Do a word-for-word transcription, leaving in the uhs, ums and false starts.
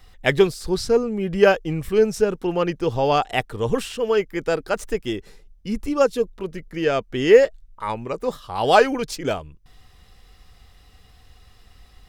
একজন social media influencer প্রমাণিত হওয়া এক রহস্যময় ক্রেতার কাছ থেকে ইতিবাচক প্রতিক্রিয়া পেয়ে আমরা তো হাওয়ায় উড়ছিলাম।